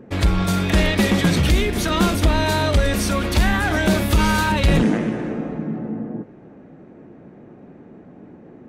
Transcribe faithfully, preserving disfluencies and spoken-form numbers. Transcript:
And it just keeps on smiling, so terrifying.